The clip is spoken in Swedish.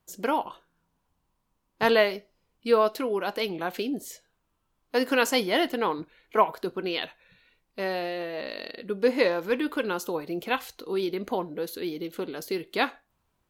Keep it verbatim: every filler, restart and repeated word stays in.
bra. Eller, jag tror att änglar finns. Att kunna säga det till någon rakt upp och ner. Eh, då behöver du kunna stå i din kraft och i din pondus och i din fulla styrka.